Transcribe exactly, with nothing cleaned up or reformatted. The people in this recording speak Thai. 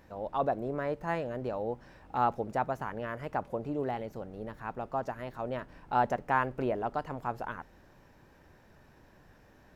เดี๋ยวเอาแบบนี้ไหมถ้าอย่างนั้นเดี๋ยวผมจะประสานงานให้กับคนที่ดูแลในส่วนนี้นะครับแล้วก็จะให้เขาเนี่ยจัดการเปลี่ยนแล้วก็ทำความสะอาด